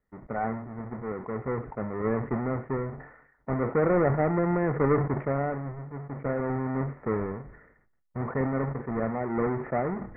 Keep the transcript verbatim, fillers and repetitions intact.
trans, ese tipo de cosas, cuando voy al gimnasio, cuando estoy relajándome suelo escuchar, escuchar un, este, un género que se llama lo-fi,